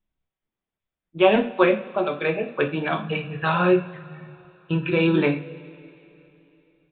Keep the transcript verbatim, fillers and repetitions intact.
Ya después, cuando creces, pues sí, ¿no? Que dices, ay, increíble.